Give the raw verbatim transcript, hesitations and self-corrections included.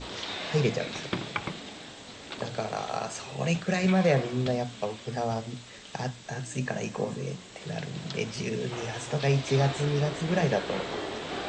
入れちゃうんですよ。だからそれくらいまではみんなやっぱ沖縄あ暑いから行こうぜってなるんで、じゅうにがつとかいちがつにがつぐらいだと